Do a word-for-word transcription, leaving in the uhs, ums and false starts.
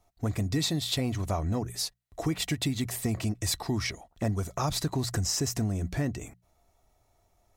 When conditions change without notice, quick strategic thinking is crucial, and with obstacles consistently impending,